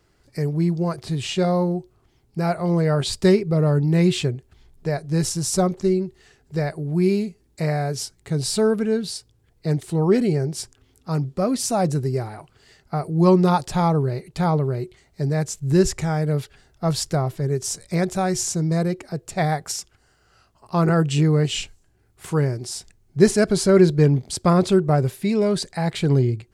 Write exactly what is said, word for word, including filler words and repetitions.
And we want to show not only our state, but our nation that this is something that we as conservatives and Floridians on both sides of the aisle uh, will not tolerate, tolerate. And that's this kind of, of stuff. And it's anti-Semitic attacks on our Jewish friends. This episode has been sponsored by the Philos Action League.